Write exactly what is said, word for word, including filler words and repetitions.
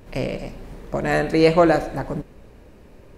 eh, poner en riesgo la, la